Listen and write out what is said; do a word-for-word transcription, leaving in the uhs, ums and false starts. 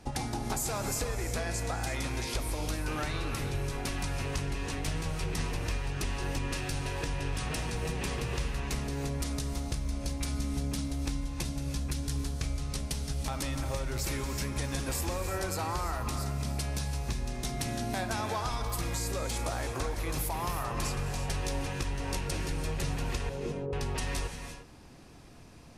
I saw the city pass by in the shuffling rain. I'm in Huddersfield drinking in the slugger's arms, and I walk through slush by broken farms.